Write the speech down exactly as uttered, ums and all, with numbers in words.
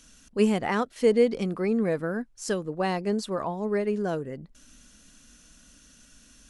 We had outfitted in Green River, so the wagons were already loaded.